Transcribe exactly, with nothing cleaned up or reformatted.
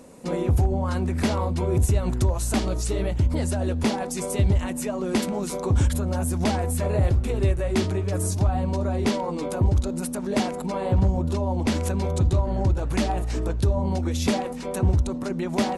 Моего андеграунду и тем, кто со мной в теме. Не залипают в системе, а делают музыку, что называется рэп. Передаю привет своему району, тому, кто доставляет к моему дому, тому, кто дома удобряет, потом угощает, тому, кто пробивает